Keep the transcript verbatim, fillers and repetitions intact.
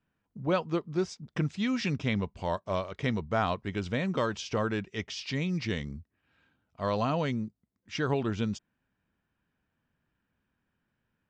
Well, the, this confusion came apart, uh, came about because Vanguard started exchanging or allowing shareholders in